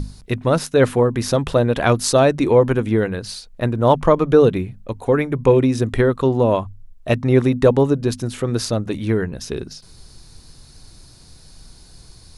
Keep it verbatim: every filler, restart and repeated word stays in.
It must therefore be some planet outside the orbit of Uranus, and in all probability, according to Bode's empirical law, at nearly double the distance from the Sun that Uranus is.